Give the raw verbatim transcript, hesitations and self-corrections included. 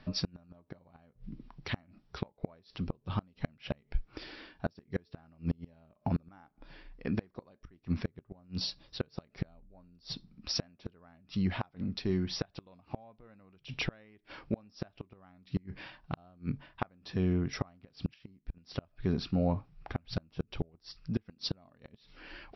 and then they'll go out counterclockwise to build the honeycomb shape as it goes down on the uh, on the map. And they've got like pre-configured ones, so it's like uh, one's centered around you having to settle on a harbor in order to trade, one settled around you um, having to try and get some sheep and stuff because it's more kind of centered towards different scenarios.